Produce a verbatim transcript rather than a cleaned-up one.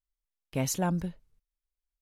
Gaslampe